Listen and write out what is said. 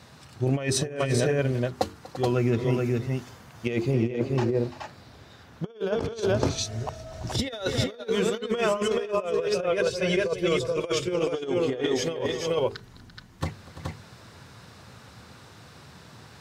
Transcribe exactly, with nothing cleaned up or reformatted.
Vurmayı severim, severim yine. Yolda giderken, yolda giderken, yerken, yerken, yerim. Böyle, böyle. Ki ya, üzülmeye hazırlayın arkadaşlar. Gerçekten yıkatıyoruz, başlıyoruz böyle okuyayım. Şuna bak, şuna bak.